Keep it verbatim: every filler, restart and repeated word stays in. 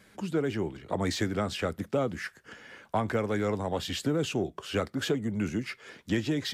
dokuz derece olacak ama hissedilen sıcaklık daha düşük. Ankara'da yarın hava sisli ve soğuk. Sıcaklıksa gündüz üç, gece eksi